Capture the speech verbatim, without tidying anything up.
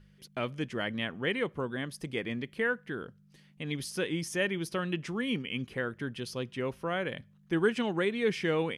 of the Dragnet radio programs to get into character. And he was he said he was starting to dream in character just like Joe Friday. The original radio show